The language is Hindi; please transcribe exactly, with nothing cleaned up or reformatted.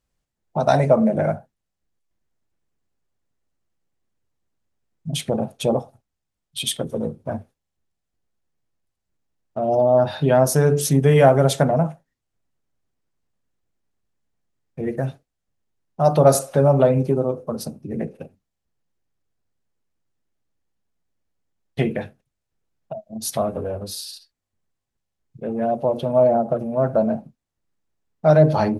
पता नहीं कब मिलेगा। मुश्किल है, चलो कोशिश करके देखते हैं। आ, यहाँ से सीधे ही आगे रश करना है ना? ठीक है। हाँ तो रास्ते में लाइन की जरूरत पड़ सकती है, देखते हैं। ठीक है, स्टार्ट हो गया बस। जब यहाँ पहुंचूंगा यहाँ करूंगा, डन है। अरे भाई,